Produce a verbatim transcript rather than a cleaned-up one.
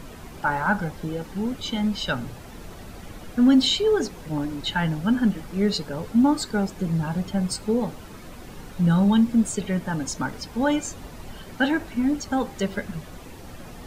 Biography of Wu Qiansheng. And when she was born in China one hundred years ago, most girls did not attend school. No one considered them as smart as boys, but her parents felt differently.